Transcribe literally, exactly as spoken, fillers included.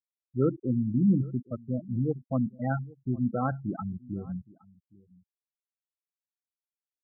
wird im Linienflugverkehr nur von Air Kiribati angeflogen.